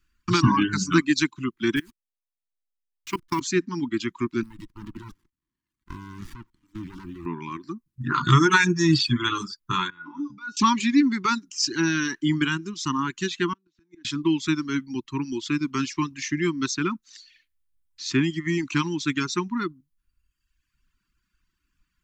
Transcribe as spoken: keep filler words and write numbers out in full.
Hemen arkasında gece kulüpleri. Çok tavsiye etmem o gece kulüplerine gitmeni, biraz e, gelebilir oralarda. Ya öğrenci işi birazcık daha yani. Ama ben sana bir şey diyeyim mi? Ben e, imrendim sana. Keşke ben de senin yaşında olsaydım, öyle bir motorum olsaydı. Ben şu an düşünüyorum mesela. Senin gibi imkanım olsa gelsem buraya,